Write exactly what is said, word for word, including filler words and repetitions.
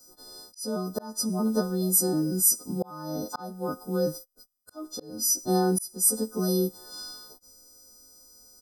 So that's one of the reasons why I work with coaches, and specifically